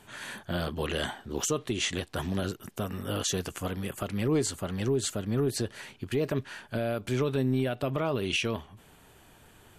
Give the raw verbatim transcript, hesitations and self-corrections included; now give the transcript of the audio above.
более двухсот тысяч лет там у нас там все это форми, формируется, формируется, формируется, и при этом природа не отобрала еще